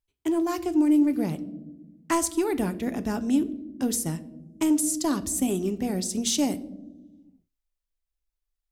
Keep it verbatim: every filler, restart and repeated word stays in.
and a lack of morning regret. Ask your doctor about mute O S A and stop saying embarrassing shit.